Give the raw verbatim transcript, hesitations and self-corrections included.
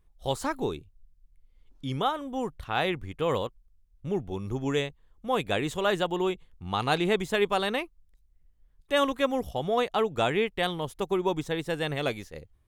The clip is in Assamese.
সঁচাকৈ? ইমানবোৰ ঠাইৰ ভিতৰত মোৰ বন্ধুবোৰে মই গাড়ী চলাই যাবলৈ মানালীহে বিচাৰি পালেনে? তেওঁলোকে মোৰ সময় আৰু গাড়ীৰ তেল নষ্ট কৰিব বিচাৰিছে যেনহে লাগিছে!